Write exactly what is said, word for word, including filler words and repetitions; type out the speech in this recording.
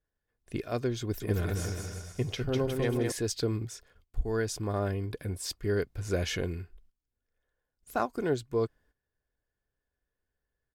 the others within us, internal family systems, porous mind, and spirit possession. Falconer's book